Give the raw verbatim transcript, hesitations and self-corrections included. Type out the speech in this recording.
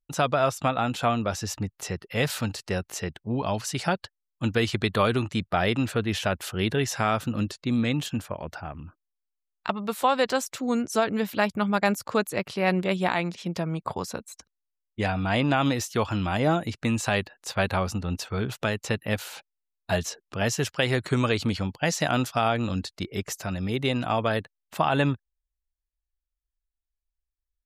uns aber erstmal anschauen, was es mit Z F und der Z U auf sich hat und welche Bedeutung die beiden für die Stadt Friedrichshafen und die Menschen vor Ort haben. Aber bevor wir das tun, sollten wir vielleicht noch mal ganz kurz erklären, wer hier eigentlich hinterm Mikro sitzt. Ja, mein Name ist Jochen Meyer. Ich bin seit zweitausendzwölf bei Z F. Als Pressesprecher kümmere ich mich um Presseanfragen und die externe Medienarbeit, vor allem